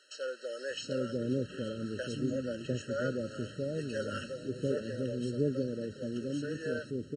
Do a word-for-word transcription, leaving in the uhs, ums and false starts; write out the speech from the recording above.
سر دانش دارن کسب و کار در کشور و بسیار از رئیس جمهور اسلامی